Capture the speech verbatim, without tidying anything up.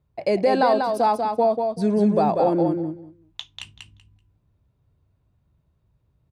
edela ọtụtụ akwụkwọ zuru mba ọnụ.